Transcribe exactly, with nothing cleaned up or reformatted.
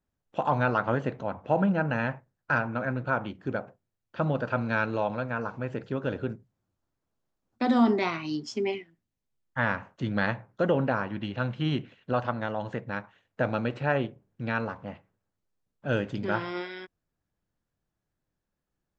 เพราะเอางานหลักเขาให้เสร็จก่อนเพราะไม่งั้นนะอ่าน้องแอมนึกภาพดิคือแบบถ้าโมวแต่ทำงานรองแล้วงานหลักไม่เสร็จคิดว่าเกิดอะไรขึ้น ก็โดนด่าอีกใช่ไหมคะอ่าจริงไหมก็โดนด่าอยู่ดีทั้งที่เราทำงานรองเสร็จนะแต่มันไม่ใช่งานหลักไงเออจริงอ่ปะา